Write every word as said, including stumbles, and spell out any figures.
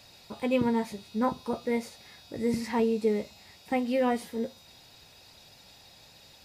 anyone else has not got this, but this is how you do it. Thank you guys for